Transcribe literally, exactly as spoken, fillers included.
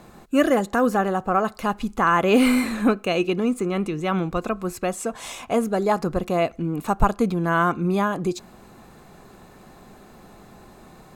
In realtà usare la parola capitare, ok, che noi insegnanti usiamo un po' troppo spesso, è sbagliato perché mh, fa parte di una mia decisione.